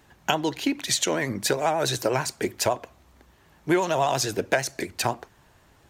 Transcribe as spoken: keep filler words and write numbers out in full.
and will keep destroying till ours is the last big top. We all know ours is the best big top.